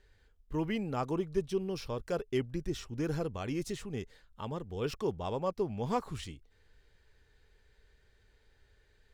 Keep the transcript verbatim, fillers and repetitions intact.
প্রবীণ নাগরিকদের জন্য সরকার এফ.ডিতে সুদের হার বাড়িয়েছে শুনে আমার বয়স্ক বাবা মা তো মহা খুশি।